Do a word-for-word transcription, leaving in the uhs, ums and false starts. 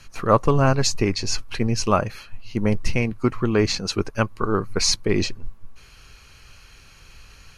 Throughout the latter stages of Pliny's life, he maintained good relations with Emperor Vespasian.